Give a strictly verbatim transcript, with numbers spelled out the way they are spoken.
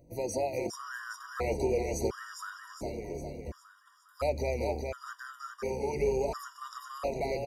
فصائل يقول الأخوة لكن يقولوا